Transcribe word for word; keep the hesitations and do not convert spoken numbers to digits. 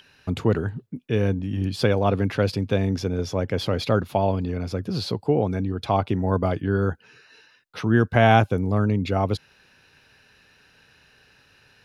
on Twitter, and you say a lot of interesting things. And it's like, so I started following you and I was like, this is so cool. And then you were talking more about your career path and learning Java.